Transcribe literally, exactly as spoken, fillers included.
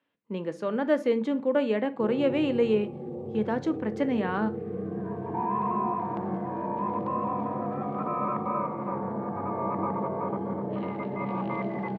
நீங்க சொன்னதை செஞ்சும் கூட எடை குறையவே இல்லையே, ஏதாச்சும் பிரச்சனையா?